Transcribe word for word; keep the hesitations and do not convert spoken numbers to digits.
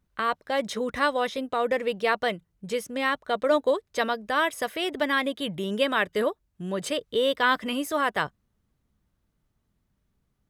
आपका झूठा washing powder विज्ञापन, जिसमें आप कपड़ों को चमकदार सफेद बनाने की डींगे मारते हो, मुझे एक आँख नहीं सुहाता।